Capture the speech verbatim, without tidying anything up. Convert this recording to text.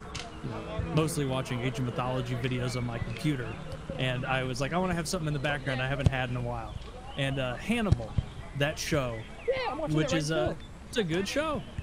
you know, mostly watching Ancient Mythology videos on my computer, and I was like, I want to have something in the background I haven't had in a while. And uh, Hannibal, that show, yeah, which right is a, it's a good show.